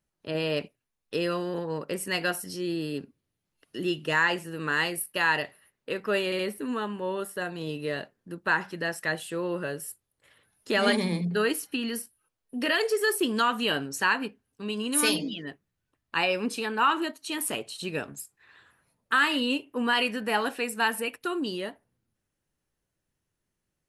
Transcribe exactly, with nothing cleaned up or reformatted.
É, eu, esse negócio de ligar e tudo mais, cara, eu conheço uma moça, amiga, do Parque das Cachorras, que ela tinha Uhum. dois filhos grandes assim, nove anos, sabe? Um menino e uma Sim. menina. Aí um tinha nove e outro tinha sete, digamos. Aí o marido dela fez vasectomia